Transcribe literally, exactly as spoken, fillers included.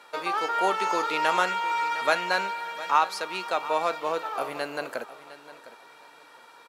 सभी को कोटि कोटि नमन वंदन, आप सभी का बहुत बहुत अभिनंदन करते।